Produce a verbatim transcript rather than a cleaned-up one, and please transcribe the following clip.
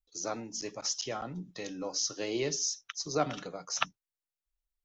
San Sebastián de los Reyes zusammengewachsen.